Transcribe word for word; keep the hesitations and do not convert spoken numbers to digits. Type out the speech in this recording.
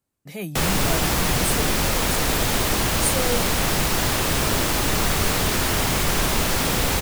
Hey, you are so, so